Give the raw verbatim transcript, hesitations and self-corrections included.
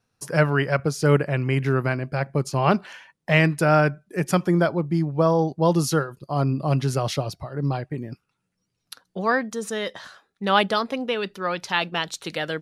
every episode and major event Impact puts on. And uh, it's something that would be well well deserved on, on Giselle Shaw's part, in my opinion. Or does it... No, I don't think they would throw a tag match together